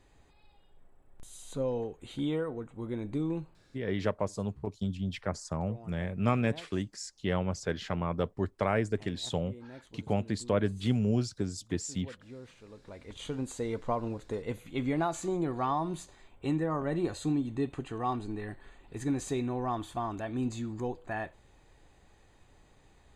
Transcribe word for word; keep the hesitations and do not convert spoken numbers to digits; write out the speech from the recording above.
So here what we're gonna do. E aí já passando um pouquinho de indicação, né, na Netflix, que é uma série chamada Por Trás daquele Som, que conta a história de músicas específicas. It shouldn't say a problem with the if if you're not seeing your ROMs in there already, assuming you did put your ROMs in there, it's gonna say no ROMs found. That means you wrote that.